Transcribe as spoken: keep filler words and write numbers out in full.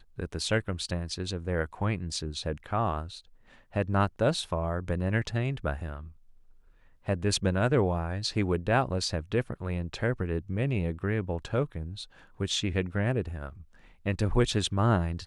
that the circumstances of their acquaintances had caused had not thus far been entertained by him. Had this been otherwise, he would doubtless have differently interpreted many agreeable tokens which she had granted him, and to which his mind